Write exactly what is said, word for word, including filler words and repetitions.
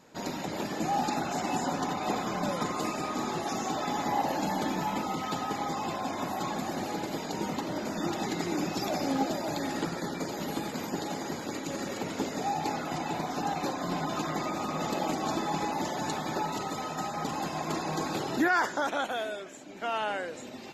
Yes! Nice!